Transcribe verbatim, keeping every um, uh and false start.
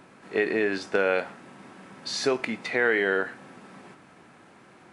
It is the Silky Terrier